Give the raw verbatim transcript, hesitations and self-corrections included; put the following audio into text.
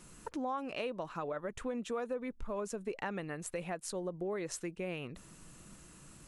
long able, however, to enjoy the repose of the eminence they had so laboriously gained.